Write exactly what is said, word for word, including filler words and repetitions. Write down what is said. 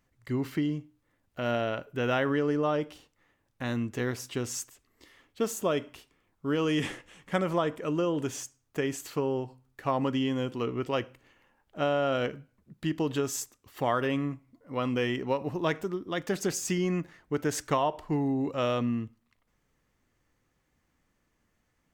goofy uh, that I really like. And there's just, just like really kind of like a little distasteful comedy in it with like uh, people just farting when they, well, like, the, like there's a scene with this cop who, um,